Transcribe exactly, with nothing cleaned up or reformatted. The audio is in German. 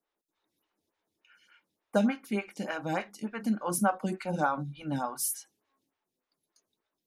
Damit wirkte er weit über den Osnabrücker Raum hinaus.